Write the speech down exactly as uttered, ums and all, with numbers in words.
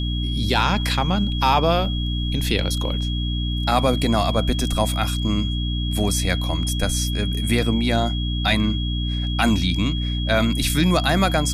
Ja, kann man, aber in faires Gold. Aber genau, aber bitte drauf achten, wo es herkommt. Das äh, wäre mir ein Anliegen. Ähm, ich will nur einmal ganz